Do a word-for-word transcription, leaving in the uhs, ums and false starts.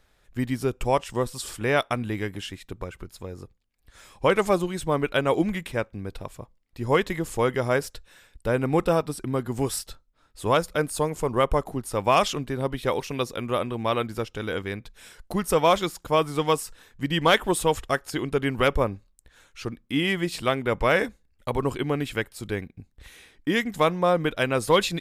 Wie diese Torch versus. Flair-Anlegergeschichte beispielsweise. Heute versuche ich es mal mit einer umgekehrten Metapher. Die heutige Folge heißt Deine Mutter hat es immer gewusst. So heißt ein Song von Rapper Kool Savas und den habe ich ja auch schon das ein oder andere Mal an dieser Stelle erwähnt. Kool Savas ist quasi sowas wie die Microsoft-Aktie unter den Rappern. Schon ewig lang dabei, aber noch immer nicht wegzudenken. Irgendwann mal mit einer solchen